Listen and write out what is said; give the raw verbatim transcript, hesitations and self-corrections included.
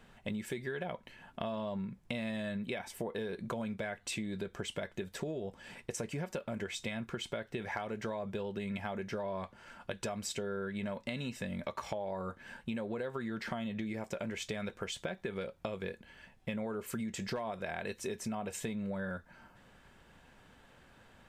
and you figure it out. Um, and yes, for uh, going back to the perspective tool, it's like you have to understand perspective, how to draw a building, how to draw a dumpster, you know, anything, a car, you know, whatever you're trying to do, you have to understand the perspective of it in order for you to draw that. It's, it's not a thing where